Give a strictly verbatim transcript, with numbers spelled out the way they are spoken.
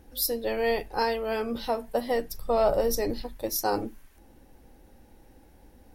Subsidiary I R E M have their headquarters in Hakkasan.